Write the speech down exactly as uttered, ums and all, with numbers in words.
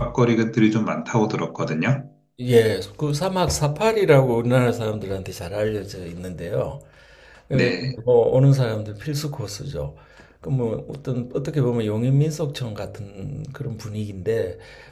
먹거리들이 좀 많다고 들었거든요. 예, 그 사막 사파리라고 우리나라 사람들한테 잘 알려져 있는데요. 어, 네. 뭐 오는 사람들 필수 코스죠. 그 뭐 어떤 어떻게 보면 용인민속촌 같은 그런 분위기인데